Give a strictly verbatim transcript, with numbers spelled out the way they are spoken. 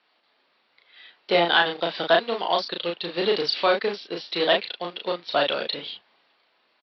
Der in einem Referendum ausgedrückte Wille des Volkes ist direkt und unzweideutig.